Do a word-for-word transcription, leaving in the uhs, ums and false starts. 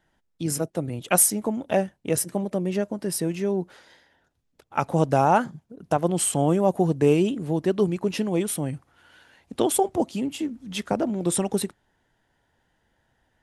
Exatamente. Assim como é, e assim como também já aconteceu de eu acordar, tava no sonho, acordei, voltei a dormir, e continuei o sonho. Então eu sou um pouquinho de, de cada mundo, eu só não consigo